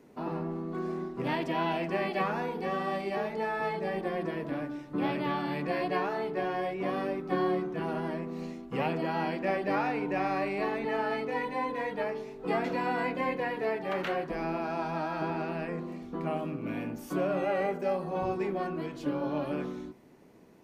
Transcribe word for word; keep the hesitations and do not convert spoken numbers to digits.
Come and serve the Holy One with joy.